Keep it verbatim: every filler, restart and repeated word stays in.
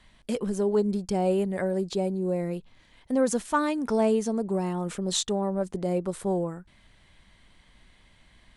It was a windy day in early January, and there was a fine glaze on the ground from the storm of the day before.